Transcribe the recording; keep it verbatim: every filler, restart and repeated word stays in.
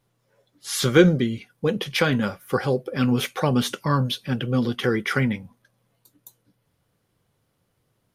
Savimbi went to China for help and was promised arms and military training.